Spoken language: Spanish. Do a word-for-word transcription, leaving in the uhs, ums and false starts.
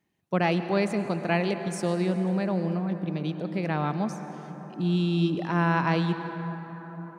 Por ahí puedes encontrar el episodio número uno, el primerito que grabamos, y ah, ahí